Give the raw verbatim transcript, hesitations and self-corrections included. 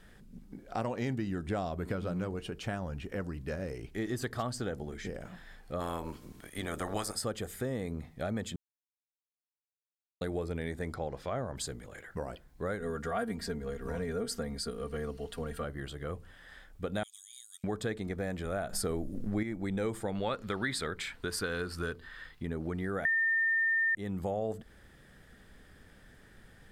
I don't envy your job because I know it's a challenge every day. It's a constant evolution. Yeah. Um, you know, there wasn't such a thing. I mentioned there wasn't anything called a firearm simulator. Right. Right, or a driving simulator, or any of those things available twenty-five years ago. But now we're taking advantage of that. So we, we know from what the research that says that, you know, when you're involved